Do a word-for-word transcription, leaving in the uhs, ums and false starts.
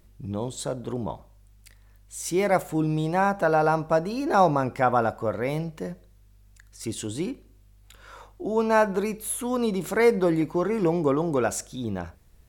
Non s'addrumò. Si era fulminata la lampadina o mancava la corrente? Si susì. Una drizzuni di freddo gli corrì lungo lungo la schiena.